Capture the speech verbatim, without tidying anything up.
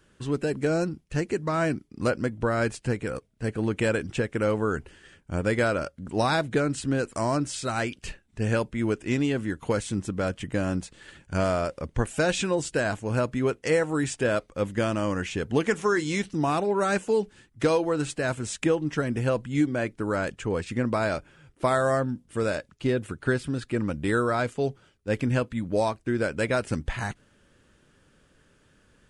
with that gun, take it by and let McBride's take a take a look at it and check it over. And uh, they got a live gunsmith on site to help you with any of your questions about your guns. Uh, a professional staff will help you with every step of gun ownership. Looking for a youth model rifle? Go where the staff is skilled and trained to help you make the right choice. You're going to buy a firearm for that kid for Christmas, get him a deer rifle. They can help you walk through that. They got some pack.